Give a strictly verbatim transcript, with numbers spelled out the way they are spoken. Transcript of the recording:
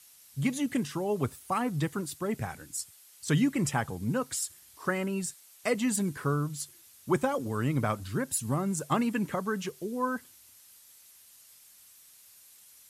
gives you control with five different spray patterns, so you can tackle nooks, crannies, edges, and curves without worrying about drips, runs, uneven coverage, or